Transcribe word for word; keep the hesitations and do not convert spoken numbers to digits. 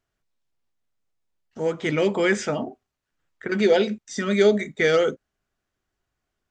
Oh, qué loco eso. Creo que igual, si no me equivoco, que- quedó,